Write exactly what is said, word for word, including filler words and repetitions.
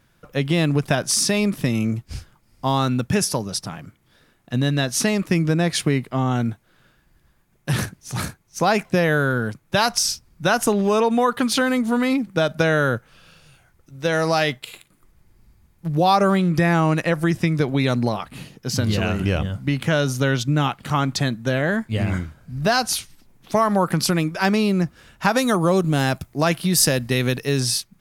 again with that same thing on the pistol this time. And then that same thing the next week on it's like they're that's that's a little more concerning for me that they're they're like watering down everything that we unlock essentially yeah, yeah. because there's not content there. Yeah. Mm. That's far more concerning. I mean, having a roadmap, like you said, David, is